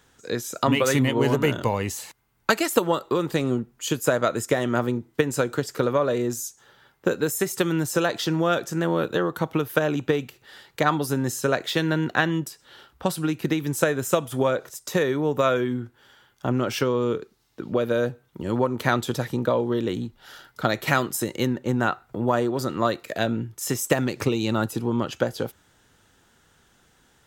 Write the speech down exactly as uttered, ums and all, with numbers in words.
It's unbelievable. Mixing it with the big it? boys. I guess the one, one thing I should say about this game, having been so critical of Ole, is that the system and the selection worked, and there were there were a couple of fairly big gambles in this selection, and, and possibly could even say the subs worked too, although I'm not sure whether, you know, one counter-attacking goal really kind of counts in, in that way. It wasn't like um, systemically United were much better.